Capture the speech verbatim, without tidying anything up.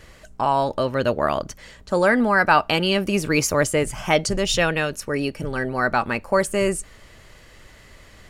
all over the world. To learn more about any of these resources, head to the show notes where you can learn more about my courses.